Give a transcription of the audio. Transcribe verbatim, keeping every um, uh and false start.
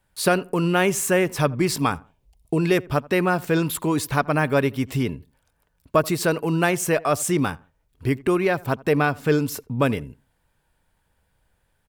सन् उन्नाइस सय छब्बिसमा उनले फत्तेमा फिल्म्सको स्थापना गरेकी थिइन्, पछि सन् उन्नाइस सय अस्सीमा भिक्टोरिया फत्तेमा फिल्म्स बनिन्।